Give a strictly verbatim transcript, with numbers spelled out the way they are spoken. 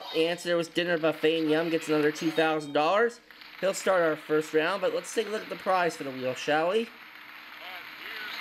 answer was Dinner Buffet and Yum gets another two thousand dollars. He'll start our first round, but let's take a look at the prize for the wheel, shall we?